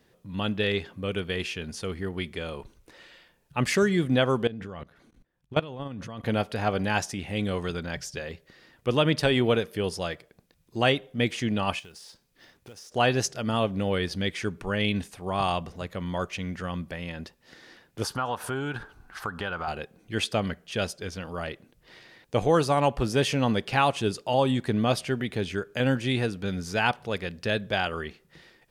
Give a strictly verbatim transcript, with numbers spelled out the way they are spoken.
Monday motivation. So here we go. I'm sure you've never been drunk, let alone drunk enough to have a nasty hangover the next day. But let me tell you what it feels like. Light makes you nauseous. The slightest amount of noise makes your brain throb like a marching drum band. The smell of food, forget about it. Your stomach just isn't right. The horizontal position on the couch is all you can muster because your energy has been zapped like a dead battery.